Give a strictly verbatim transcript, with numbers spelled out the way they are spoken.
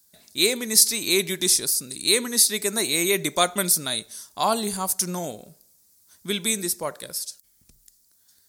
ఏ ministry ఏ duties చేస్తుంది, ఏ ministry కింద ఏ ఏ departments ఉన్నాయి, all you have to know will be in this podcast.